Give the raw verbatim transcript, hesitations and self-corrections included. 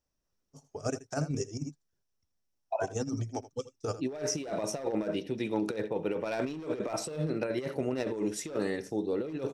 Los jugadores tan de elite peleando el mismo puesto. Igual sí, ha pasado con Batistuta y con Crespo, pero para mí lo que pasó es, en realidad es como una evolución en el fútbol. Hoy los